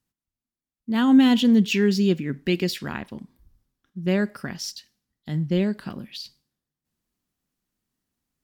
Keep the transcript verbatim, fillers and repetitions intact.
Now imagine the jersey of your biggest rival, their crest, and their colors.